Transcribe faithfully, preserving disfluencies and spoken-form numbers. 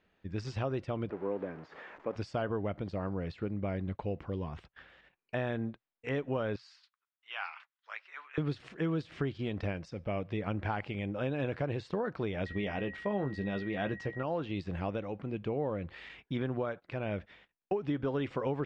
This is how they tell me the world ends, about the cyber weapons arm race, written by Nicole Perloff. And it was, yeah, like it, it was it was freaky intense about the unpacking and, and, and kind of historically as we added phones and as we added technologies and how that opened the door, and even what kind of oh, the ability for over